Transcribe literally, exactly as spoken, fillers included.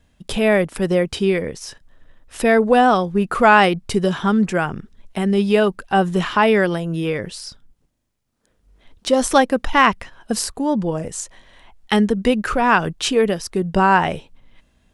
cared for their tears. Farewell, we cried to the humdrum and the yoke of the hireling years. Just like a pack of schoolboys, and the big crowd cheered us goodbye.